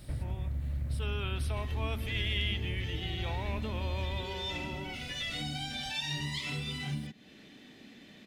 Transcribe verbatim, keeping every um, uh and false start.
Ce sont trois filles du Lion d'Or.